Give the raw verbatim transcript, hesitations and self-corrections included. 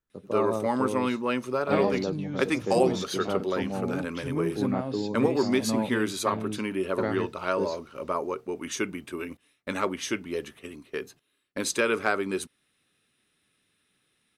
The reformers are only to blame for that? I don't think, I think all of us are to blame for that in many ways. And, and what we're missing here is this opportunity to have a real dialogue about what, what we should be doing and how we should be educating kids. Instead of having this